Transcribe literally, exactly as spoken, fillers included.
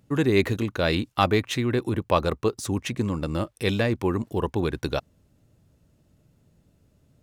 യുടെ രേഖകൾക്കായി അപേക്ഷയുടെ ഒരു പകർപ്പ് സൂക്ഷിക്കുന്നുണ്ടെന്ന് എല്ലായ്പ്പോഴും ഉറപ്പുവരുത്തുക.